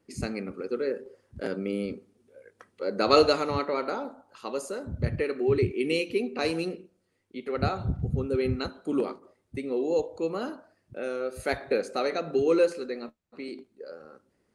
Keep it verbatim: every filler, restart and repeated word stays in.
ඉස්සන් ඉන්න පුළුවන්. ඒතකොට මේ දවල් ගහනවට වඩා හවස බැටරේ බෝලේ එන එකෙන් ටයිමින් ඊට වඩා හොඳ වෙන්නත් පුළුවන්. ඉතින් ඔව ඔක්කොම ෆැක්ටර්ස්. තව එකක් බෝලර්ස්ලා දැන් අපි